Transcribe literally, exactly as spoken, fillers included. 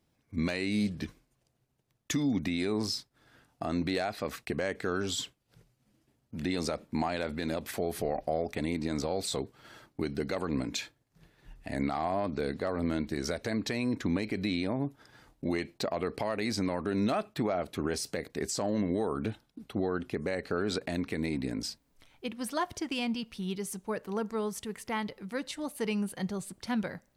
made two deals on behalf of Quebecers, deals that might have been helpful for all Canadians also, with the government. And now the government is attempting to make a deal with other parties in order not to have to respect its own word toward Quebecers and Canadians. It was left to the N D P to support the Liberals to extend virtual sittings until September.